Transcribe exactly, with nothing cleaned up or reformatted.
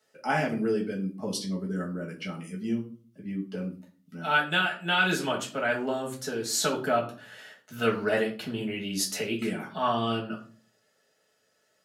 I haven't really been posting over there on Reddit, Johnny. Have you? Have you done? No. Uh, not not as much, but I love to soak up the Reddit community's take yeah. on